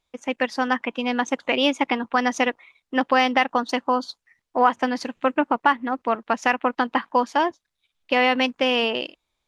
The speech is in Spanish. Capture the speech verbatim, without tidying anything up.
hay personas que tienen más experiencia, que nos pueden hacer, nos pueden dar consejos, o hasta nuestros propios papás, ¿no? Por pasar por tantas cosas, que obviamente